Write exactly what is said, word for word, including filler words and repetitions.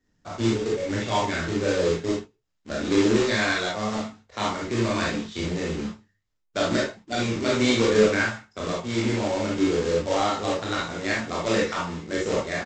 พี่รู้สึกไม่ชอบงานที่เลยปุ๊บเหมือนรู้เรื่องงานแล้วก็ทำมันขึ้นมาใหม่อีกชิ้นหนึ่งแต่มันมันมันดีกว่าเดิมนะสำหรับพี่พี่มองว่ามันดีกว่าเดิมเพราะว่าเราถนัดตรงนี้เราก็เลยทำในส่วนนี้